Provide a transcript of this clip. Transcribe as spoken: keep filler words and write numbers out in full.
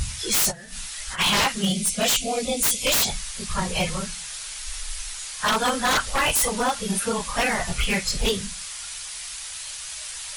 "Yes, sir, I have means much more than sufficient," replied Edward, although not quite so wealthy as little Clara appeared to be.